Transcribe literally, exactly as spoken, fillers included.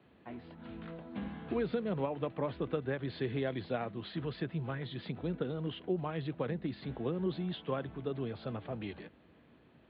O exame anual da próstata deve ser realizado se você tem mais de cinquenta anos ou mais de quarenta e cinco anos e histórico da doença na família.